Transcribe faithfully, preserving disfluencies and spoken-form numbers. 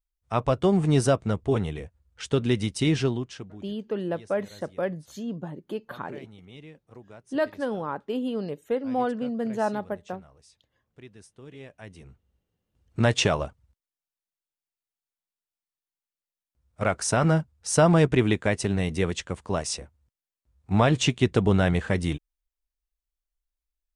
А потом внезапно поняли, что для детей же लूट दी तो लपड़ शपड़ जी भर के खा ले। लखनऊ आते ही उन्हें फिर मौलवीन बन जाना पड़ता। Начало. Роксана – самая привлекательная девочка в классе. Мальчики табунами ходили.